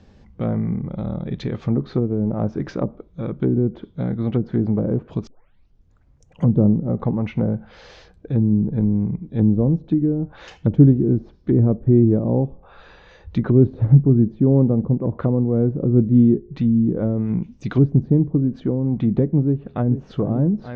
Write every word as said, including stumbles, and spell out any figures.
beim äh, E T F von Luxor, der den A S X abbildet, äh, Gesundheitswesen bei elf Prozent. Und dann äh, kommt man schnell in, in, in sonstige. Natürlich ist B H P hier auch die größte Position, dann kommt auch Commonwealth. Also die, die, ähm, die größten zehn Positionen, die decken sich eins zu eins.